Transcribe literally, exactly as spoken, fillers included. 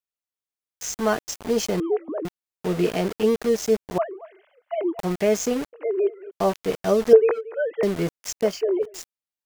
Smart's mission will be an inclusive one, encompassing of the elderly and with special needs.